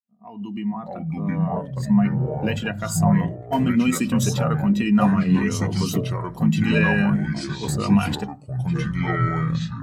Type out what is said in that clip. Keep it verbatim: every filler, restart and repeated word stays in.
Au dubii Marta că să mai pleci de acasă sau nu. Oamenii noi, să zicem, să ceară concedii, n-am mai văzut. Concediile o să mai aștept.